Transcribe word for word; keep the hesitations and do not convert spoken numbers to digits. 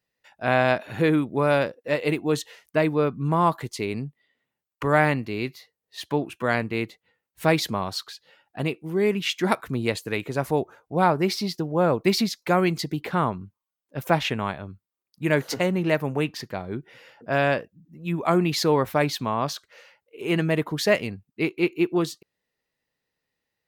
uh, who were, and it was, they were marketing branded, sports branded face masks. And it really struck me yesterday because I thought, wow, this is the world. This is going to become a fashion item. You know, ten, eleven weeks ago, uh, you only saw a face mask in a medical setting. It, it, it was